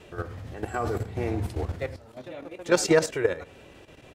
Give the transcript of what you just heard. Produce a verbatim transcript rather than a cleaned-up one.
and how they're paying for it. Just yesterday,